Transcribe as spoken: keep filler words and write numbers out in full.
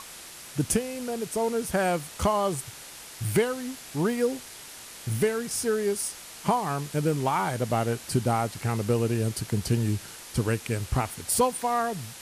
The team and its owners have caused very real, very serious harm and then lied about it to dodge accountability and to continue to rake in profits. So far,